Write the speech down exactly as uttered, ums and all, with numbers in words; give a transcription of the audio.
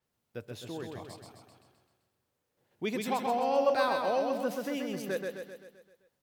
that the story talks about. We can talk all about all of the things that